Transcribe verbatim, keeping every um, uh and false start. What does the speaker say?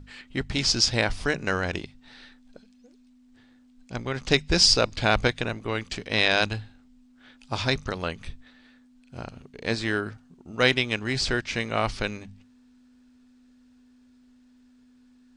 your piece is half written already. I'm going to take this subtopic and I'm going to add a hyperlink. Uh, as you're writing and researching, often